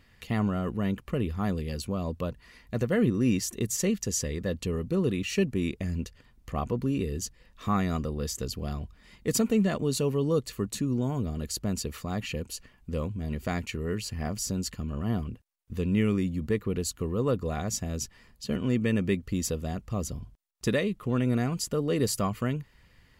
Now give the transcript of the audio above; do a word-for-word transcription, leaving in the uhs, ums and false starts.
camera rank pretty highly as well, but at the very least, it's safe to say that durability should be, and probably is, high on the list as well. It's something that was overlooked for too long on expensive flagships, though manufacturers have since come around. The nearly ubiquitous Gorilla Glass has certainly been a big piece of that puzzle. Today, Corning announced the latest offering,